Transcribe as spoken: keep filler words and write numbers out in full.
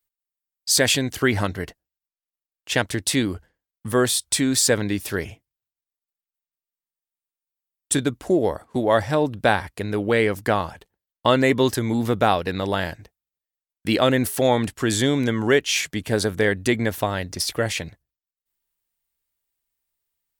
Session three hundred. Chapter two, verse two seventy-three. To the poor who are held back in the way of God, unable to move about in the land. The uninformed presume them rich because of their dignified discretion.